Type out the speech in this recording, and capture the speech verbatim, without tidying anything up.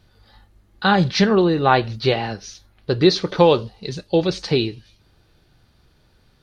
I generally like jazz, but this record is overstated.